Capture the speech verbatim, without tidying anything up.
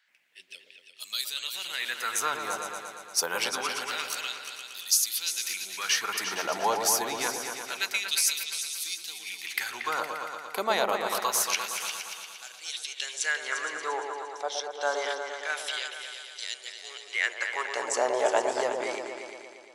أما إذا نظرنا إلى تنزانيا سنجد وجها آخر للاستفادة المباشرة من الأموال السرية التي تستخدم في توليد الكهرباء كما يرى المختص. الريح في تنزانيا منذ فجر التاريخ كافية لأن تكون تنزانيا غنية